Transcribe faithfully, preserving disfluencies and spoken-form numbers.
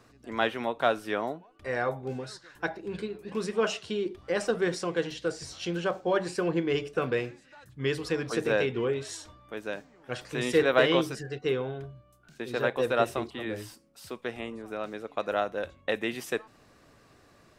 Em mais de uma ocasião. É, algumas. Inclusive, eu acho que essa versão que a gente tá assistindo já pode ser um remake também, mesmo sendo de pois setenta e dois. É. Pois é. Acho que se a gente levar em consideração, setenta e um, se a gente levar em consideração que também. Super Henius, ela mesa quadrada, é desde setenta.